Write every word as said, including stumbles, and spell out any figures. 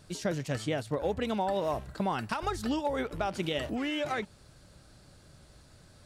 These treasure chests. Yes, we're opening them all up. Come on. How much loot are we about to get? We are...